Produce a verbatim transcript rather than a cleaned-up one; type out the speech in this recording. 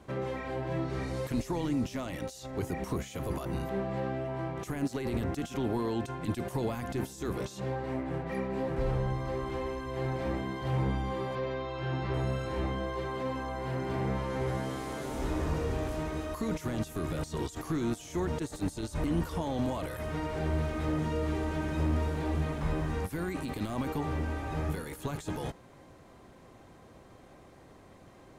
Controlling giants with the push of a button. Translating a digital world into proactive service. Crew transfer vessels cruise short distances in calm water. Very economical, very flexible,